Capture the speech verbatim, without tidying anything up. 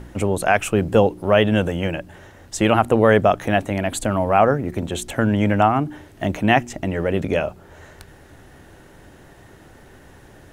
Module is actually built right into the unit. So you don't have to worry about connecting an external router. You can just turn the unit on and connect, and you're ready to go.